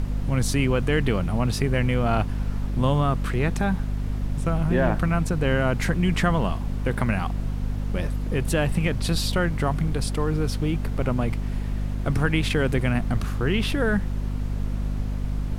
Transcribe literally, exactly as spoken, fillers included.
I want to see what they're doing. I want to see their new uh, Loma Prieta. Is that how yeah. you pronounce it? Their uh, tr- new tremolo they're coming out with. It's I think it just started dropping to stores this week, but I'm like, I'm pretty sure they're gonna. I'm pretty sure